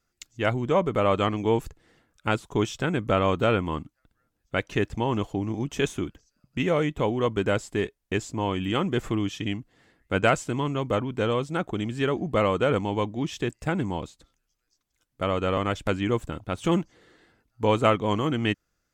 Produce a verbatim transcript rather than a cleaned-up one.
یهودا به برادران گفت از کشتن برادرمان و کتمان خون او چه سود؟ بیایید تا او را به دست اسماعیلیان بفروشیم و دستمان را بر او دراز نکنیم، زیرا او برادر ما و گوشت تن ماست. برادرانش پذیرفتند. پس چون بازرگانان